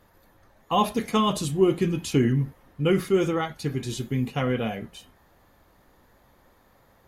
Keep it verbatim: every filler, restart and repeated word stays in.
After Carter's work in the tomb, no further activities have been carried out.